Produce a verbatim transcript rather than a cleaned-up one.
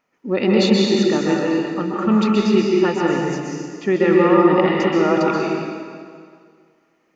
were initially discovered on conjugative plasmids through their role in antibiotic